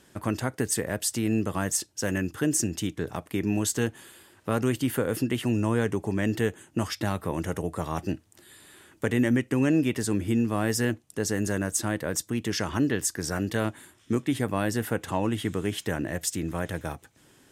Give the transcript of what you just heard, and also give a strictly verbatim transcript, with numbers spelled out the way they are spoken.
Kontakte zu Epstein bereits seinen Prinzentitel abgeben musste, war durch die Veröffentlichung neuer Dokumente noch stärker unter Druck geraten. Bei den Ermittlungen geht es um Hinweise, dass er in seiner Zeit als britischer Handelsgesandter möglicherweise vertrauliche Berichte an Epstein weitergab.